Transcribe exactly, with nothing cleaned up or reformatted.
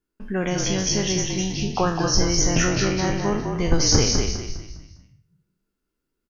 La floración se restringe cuando se desarrolla el árbol de dosel.